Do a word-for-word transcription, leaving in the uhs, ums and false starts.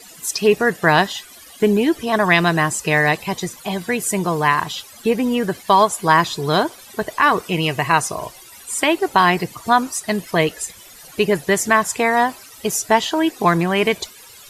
Its tapered brush, the new Panorama Mascara catches every single lash, giving you the false lash look without any of the hassle. Say goodbye to clumps and flakes because this mascara is specially formulated to